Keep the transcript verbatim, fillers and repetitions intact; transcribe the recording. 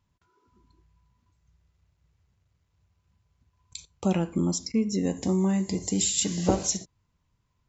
парад в москве девятого мая две тысячи двадцать